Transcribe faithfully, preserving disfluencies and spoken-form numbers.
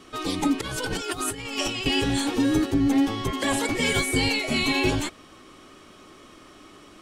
And that's what they don't see. Mm-hmm. That's what they don't see.